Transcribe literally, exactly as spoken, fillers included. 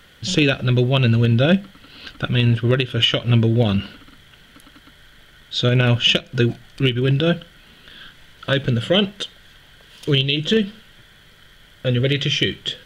See that number one in the window? That means we're ready for shot number one. So now shut the Ruby window, open the front when you need to, and you're ready to shoot.